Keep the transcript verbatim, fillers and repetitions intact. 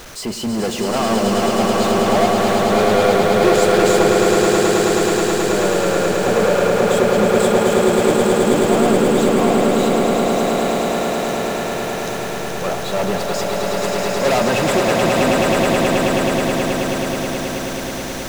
Ces simulations-là, hein, on a euh, des stressants euh, pour, pour ceux qui restent sur le vélo, voilà, ça va bien se passer. Voilà, ben je vous souhaite à tous.